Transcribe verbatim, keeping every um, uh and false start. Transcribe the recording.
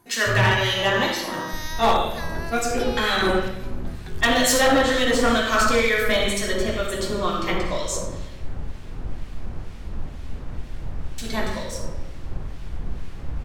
Sure, got a, got a next one. Oh, that's good. Um, and that, so that measurement is from the posterior fins to the tip of the two long tentacles. Two tentacles.